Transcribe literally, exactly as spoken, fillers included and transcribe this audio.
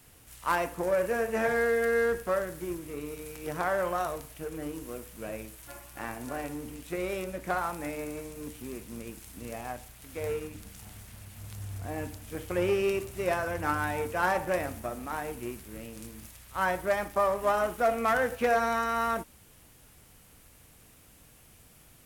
I courted her for beauty, her love to me was great, and when she seen me coming, she'd meet me at the gate. Went to sleep the other night, I dreamt a mighty dream. I dreamt I was a merchant